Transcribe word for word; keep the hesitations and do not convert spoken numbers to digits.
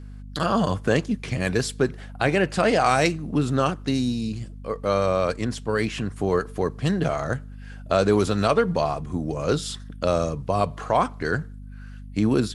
Oh, thank you, Candace. But I got to tell you, I was not the uh, inspiration for for Pindar. Uh, there was another Bob who was uh, Bob Proctor. He was